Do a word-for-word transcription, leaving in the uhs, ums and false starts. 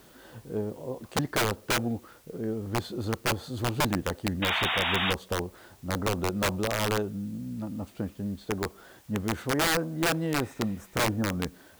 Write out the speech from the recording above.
Kilka lat temu złożyli taki wniosek, abym dostał Nagrodę Nobla, ale na, na szczęście nic z tego nie wyszło. Ja, ja nie jestem spragniony